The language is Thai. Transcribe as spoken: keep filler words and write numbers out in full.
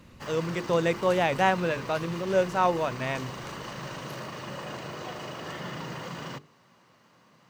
เออมึงจะตัวเล็กตัวใหญ่ได้หมดเลยตอนนี้มึงต้องเลิกเศร้าก่อนแนน